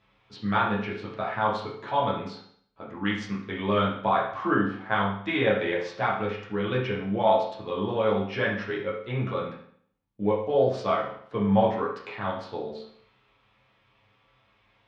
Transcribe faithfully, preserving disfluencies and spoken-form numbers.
as managers of the House of Commons had recently learned by proof how dear the established religion was to the loyal gentry of England, were also for moderate counsels.